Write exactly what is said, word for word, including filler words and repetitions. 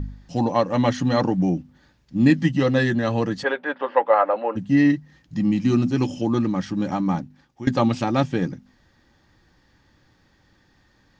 kgolo a mashome a robong nnete ke yona eno ya hore tjhelete e tlo hlokahala mo ke di milione tse lekgolo le mashome a mane ho etsa mohlala fela